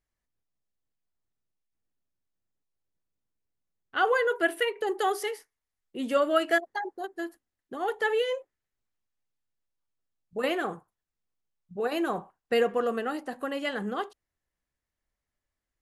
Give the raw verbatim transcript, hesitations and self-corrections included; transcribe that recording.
Ah, bueno, perfecto, entonces. Y yo voy cada tanto. ta- No, está bien. Bueno, bueno, pero por lo menos estás con ella en las noches.